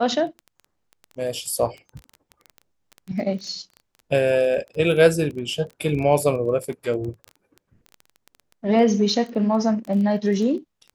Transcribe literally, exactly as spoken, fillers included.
ستاشر. ماشي صح. ماشي. آه، ايه الغاز اللي بيشكل معظم الغلاف الجوي؟ غاز بيشكل معظم النيتروجين.